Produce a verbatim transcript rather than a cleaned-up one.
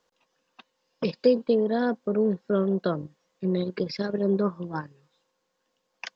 Está integrada por un frontón, en el que se abren dos vanos.